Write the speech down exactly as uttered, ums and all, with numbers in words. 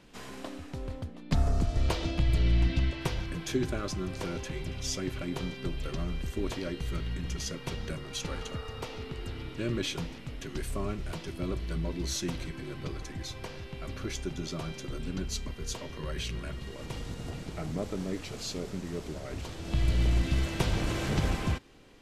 In two thousand thirteen, Safe Haven built their own forty-eight foot interceptor demonstrator. Their mission: to refine and develop their model's seakeeping abilities and push the design to the limits of its operational envelope. And Mother Nature certainly obliged.